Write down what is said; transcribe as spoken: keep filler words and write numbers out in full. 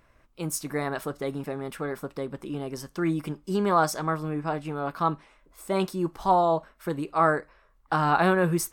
Instagram at Flipped Egg, you can find me on Twitter at Flipped Egg, but the E-Egg is a three. You can email us at marvel movie pod at gmail dot com. Thank you, Paul, for the art. Uh, I don't know who's